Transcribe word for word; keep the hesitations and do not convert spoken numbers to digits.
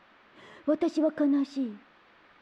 私は悲しい。